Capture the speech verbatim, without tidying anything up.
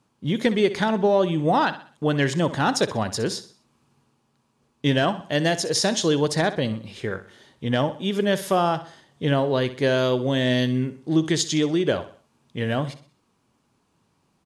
You can be accountable all you want when there's no consequences, you know, and that's essentially what's happening here. You know, even if, uh, you know, like uh, when Lucas Giolito, you know,